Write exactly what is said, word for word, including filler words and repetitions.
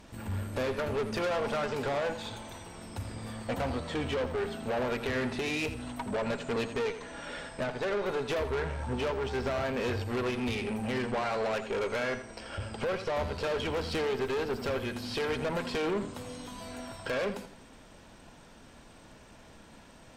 It comes with two advertising cards. It comes with two jokers, one with a guarantee, one that's really big. Now if you take a look at the Joker, the Joker's design is really neat, and here's why I like it, okay? First off, it tells you what series it is. It tells you it's series number two, okay?